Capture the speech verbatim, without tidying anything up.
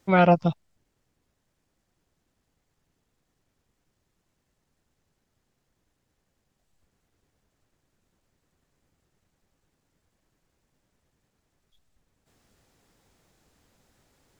मैं रहा था।